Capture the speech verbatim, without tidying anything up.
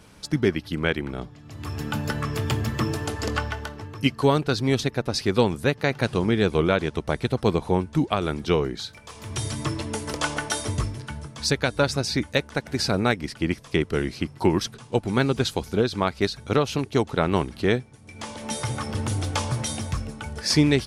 στην παιδική μέριμνα. Η Qantas μείωσε κατά σχεδόν δέκα εκατομμύρια δολάρια το πακέτο αποδοχών του Alan Joyce. Σε κατάσταση έκτακτης ανάγκης κηρύχθηκε η περιοχή Κούρσκ, όπου μένονται σφοδρές μάχες Ρώσων και Ουκρανών και...